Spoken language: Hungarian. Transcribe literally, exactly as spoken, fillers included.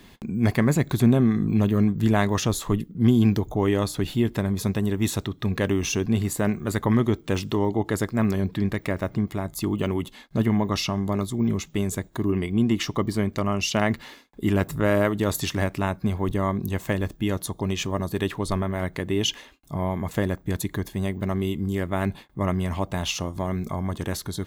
Nekem ezek közül nem nagyon világos az, hogy mi indokolja az, hogy hirtelen viszont ennyire vissza tudtunk erősödni, hiszen ezek a mögöttes dolgok, ezek nem nagyon tűntek el, tehát infláció ugyanúgy nagyon magasan van, az uniós pénzek körül még mindig sok a bizonytalanság, illetve ugye azt is lehet látni, hogy a, ugye a fejlett piacokon is van azért egy hozamemelkedés a, a fejlett piaci kötvényekben, ami nyilván valamilyen hatással van a magyar eszközök